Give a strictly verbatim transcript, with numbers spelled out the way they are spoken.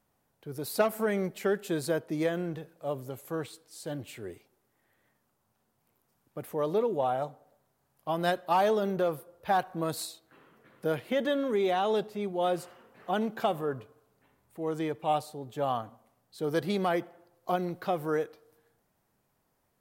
to the suffering churches at the end of the first century. But for a little while, on that island of Patmos, the hidden reality was uncovered for the Apostle John, so that he might uncover it